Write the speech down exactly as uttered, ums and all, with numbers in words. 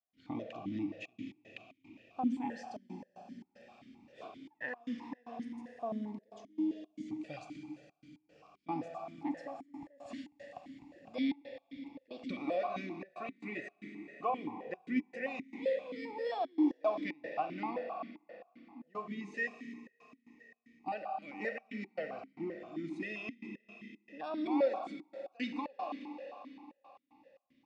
Unfasten. On the tree. Fast. Fast. That's what. Then pick the three trees. Go. The three trees. Okay. And now you visit and everything here. You you see. Numbers. Three go.